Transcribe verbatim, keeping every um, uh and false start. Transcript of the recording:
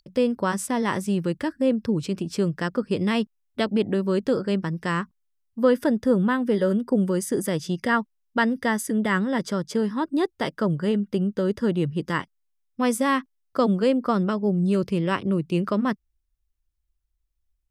tên quá xa lạ gì với các game thủ trên thị trường cá cược hiện nay, đặc biệt đối với tựa game bắn cá. Với phần thưởng mang về lớn cùng với sự giải trí cao, bắn cá xứng đáng là trò chơi hot nhất tại cổng game tính tới thời điểm hiện tại. Ngoài ra, cổng game còn bao gồm nhiều thể loại nổi tiếng có mặt